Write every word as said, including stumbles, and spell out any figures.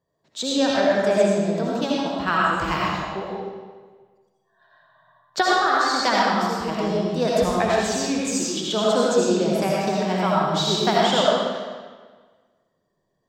支援儿童在今年的冬天恐怕不太好过。彰化市干芒素排队名店从二十七日起至中秋节连三天开放门市贩售。